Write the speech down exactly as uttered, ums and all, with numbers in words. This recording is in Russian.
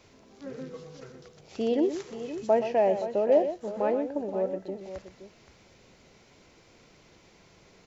фильм большая история в маленьком городе